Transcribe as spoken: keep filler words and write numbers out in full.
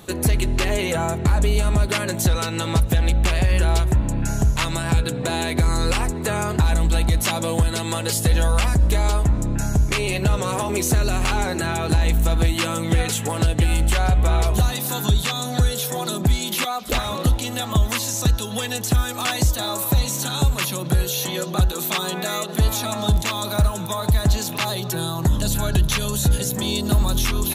Take a day off. I be on my grind until I know my family paid off. I'ma have the bag on lockdown. I don't play guitar, but when I'm on the stage I rock out. Me and all my homies hella high now. Life of a young rich wanna be dropout. Life of a young rich wanna be dropout. Looking at my wrist, it's like the wintertime iced out. FaceTime with your bitch, she about to find out. Bitch, I'm a dog, I don't bark, I just bite down. That's where the juice, it's me and all my troops.